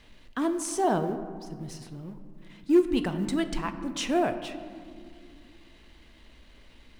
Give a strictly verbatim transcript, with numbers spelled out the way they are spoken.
"And so," said Missus Lowe, "you've begun to attack the church."